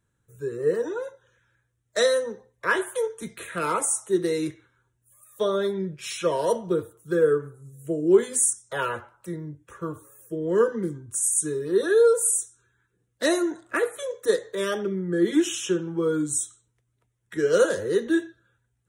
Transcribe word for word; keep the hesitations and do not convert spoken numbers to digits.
And I think the cast did a fine job with their voice acting performances. And I think the animation was good.